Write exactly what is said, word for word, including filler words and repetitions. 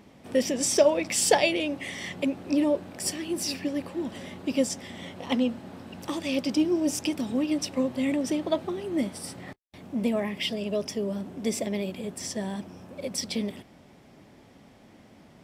This is so exciting. And, you know, science is really cool because, I mean, all they had to do was get the Huygens probe there and it was able to find this. They were actually able to uh, disseminate its, uh, its genetic